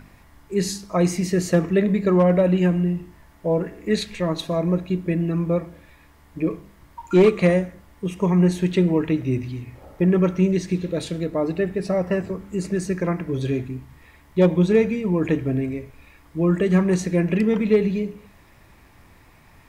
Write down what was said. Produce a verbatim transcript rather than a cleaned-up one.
इस आईसी से सैम्पलिंग भी करवा डाली हमने, और इस ट्रांसफार्मर की पिन नंबर जो एक है उसको हमने स्विचिंग वोल्टेज दे दिए। पिन नंबर तीन इसकी कैपेसिटर के पॉजिटिव के साथ है, तो इसमें से करंट गुजरेगी, जब गुजरेगी वोल्टेज बनेंगे। वोल्टेज हमने सेकेंडरी में भी ले लिए,